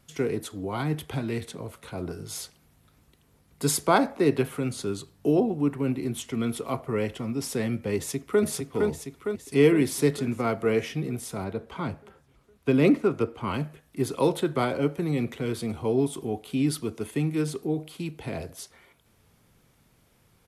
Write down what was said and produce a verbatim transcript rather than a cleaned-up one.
its wide palette of colors. Despite their differences, all woodwind instruments operate on the same basic principle. Air is set in vibration inside a pipe. The length of the pipe is altered by opening and closing holes or keys with the fingers or keypads.